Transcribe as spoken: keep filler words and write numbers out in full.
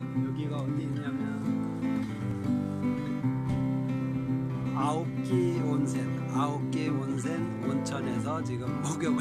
여기가 어디냐면 아오키 온센, 아오키 온센 온천에서 지금 목욕을